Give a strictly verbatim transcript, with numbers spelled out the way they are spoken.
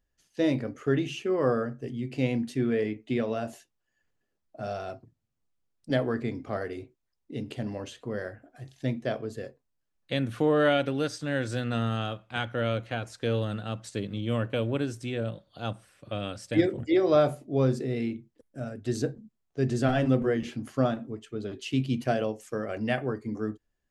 think, I'm pretty sure that you came to a D L F uh, networking party in Kenmore Square. I think that was it. And for uh, the listeners in uh, Acra, Catskill, and upstate New York, uh, what does D L F uh, stand D for? D L F was a uh, des the Design Liberation Front, which was a cheeky title for a networking group